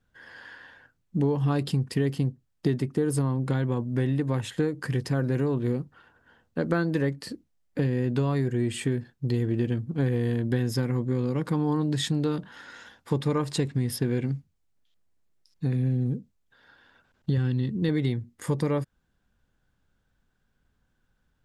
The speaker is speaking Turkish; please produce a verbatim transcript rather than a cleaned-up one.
Bu hiking, trekking dedikleri zaman galiba belli başlı kriterleri oluyor. E ben direkt e, doğa yürüyüşü diyebilirim e, benzer hobi olarak, ama onun dışında fotoğraf çekmeyi severim. E, Yani ne bileyim, fotoğraf